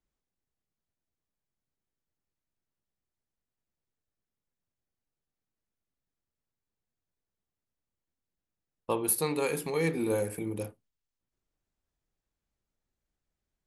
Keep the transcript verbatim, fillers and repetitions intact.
طب استنى، ده اسمه ايه الفيلم ده؟